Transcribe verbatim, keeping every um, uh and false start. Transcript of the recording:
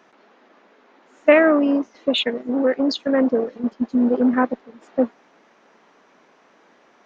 Faroese fishermen were instrumental in teaching the inhabitants of